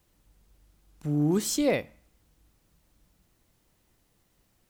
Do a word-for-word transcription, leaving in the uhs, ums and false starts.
不屑